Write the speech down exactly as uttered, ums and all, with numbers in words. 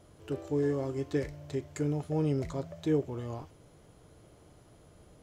と声を上げて鉄橋の方に向かってよ。これは